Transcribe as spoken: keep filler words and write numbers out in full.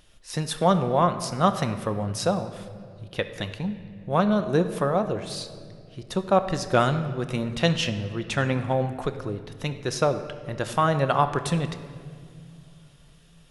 Since one wants nothing for oneself, he kept thinking, why not live for others? He took up his gun with the intention of returning home quickly to think this out and to find an opportunity.